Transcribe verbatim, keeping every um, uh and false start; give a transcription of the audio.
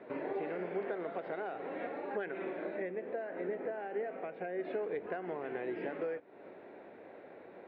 Si no nos multan no pasa nada. Bueno, en esta, en esta área pasa eso, estamos analizando esto.